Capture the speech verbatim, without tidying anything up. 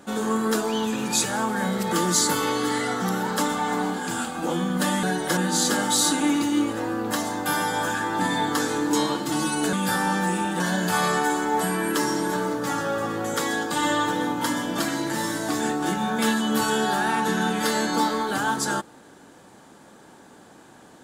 不容易叫人别伤，我每个消息，因为我一个有你的，迎面而来的月光拉长。